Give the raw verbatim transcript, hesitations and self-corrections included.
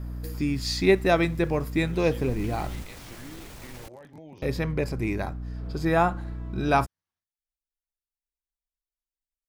diecisiete a veinte por ciento de celeridad. Es en versatilidad. Esa sería la